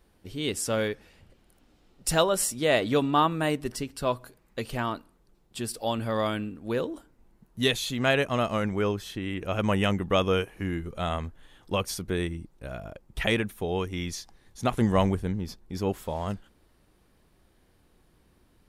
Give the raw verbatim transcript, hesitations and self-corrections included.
here. So tell us, yeah, your mum made the TikTok account just on her own will? Yes, she made it on her own will. She, I have my younger brother who um, likes to be uh, catered for. He's there's nothing wrong with him. He's he's all fine.